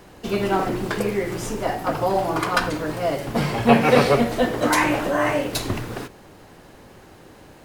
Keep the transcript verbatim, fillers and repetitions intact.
Get it on the computer, you see that a bowl on top of her head. Bright light.